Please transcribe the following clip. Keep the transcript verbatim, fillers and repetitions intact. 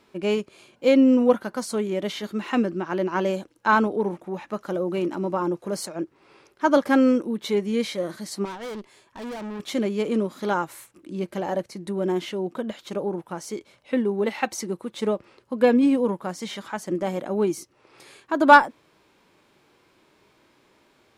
in warka ka soo yeeray Sheekh Maxamed Macalin Cali aanu ururku waxba kala ogeyn amaba aanu kula socon hadalkan uu jeediyay Sheekh Ismaaciil ayaa muujinaya inuu khilaaf iyo kala aragti duwanaansho uu ka dhex jiro ururkaasi xilli uu wali xabsiga ku jiro hogaamiyihii ururkaasi Sheekh Xasan Daahir Aweys haddaba